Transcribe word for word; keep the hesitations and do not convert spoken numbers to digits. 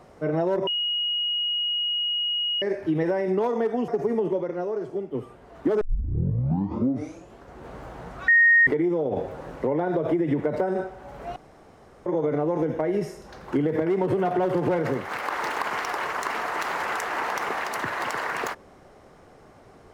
gobernador, y me da enorme gusto que fuimos gobernadores juntos. Yo de... querido Rolando, aquí de Yucatán, gobernador del país, y le pedimos un aplauso fuerte.